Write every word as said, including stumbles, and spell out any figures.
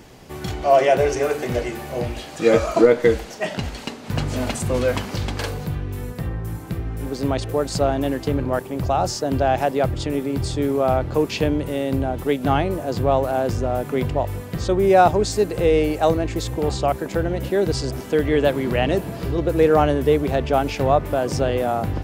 Oh yeah, there's the other thing that he owned. Yeah, record. Yeah, it's still there. He was in my sports uh, and entertainment marketing class, and I had the opportunity to uh, coach him in uh, grade nine as well as uh, grade twelve. So we uh, hosted a elementary school soccer tournament here. This is the third year that we ran it. A little bit later on in the day, we had John show up as a uh,